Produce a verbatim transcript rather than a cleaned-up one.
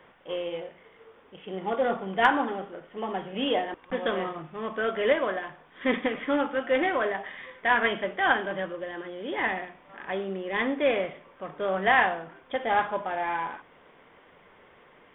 Eh, y si nosotros nos juntamos, nos, somos mayoría. ¿No? Somos, somos peor que el ébola. somos peor que el ébola. Estaba reinfectado entonces, porque la mayoría hay inmigrantes por todos lados. Yo trabajo para